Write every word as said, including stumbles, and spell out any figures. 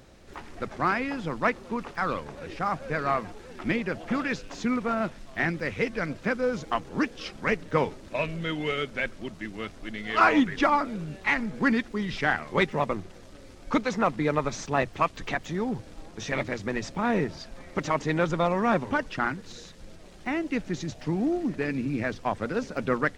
The prize, a right good arrow, the shaft thereof, made of purest silver, and the head and feathers of rich red gold. On my word, that would be worth winning, eh, Aye, Robin? John, and win it we shall. Wait, Robin. Could this not be another sly plot to capture you? The sheriff has many spies. Perchance he knows of our arrival. Perchance. And if this is true, then he has offered us a direct